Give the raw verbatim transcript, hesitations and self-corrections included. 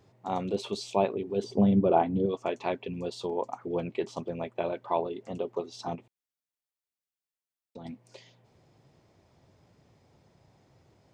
Um, this was slightly whistling, but I knew if I typed in whistle, I wouldn't get something like that. I'd probably end up with a sound of whistling.